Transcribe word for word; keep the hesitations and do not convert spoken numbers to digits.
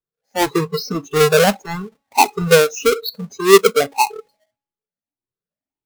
Franklin proceeded to the left wing. Captain Bell's ships continued the blockade.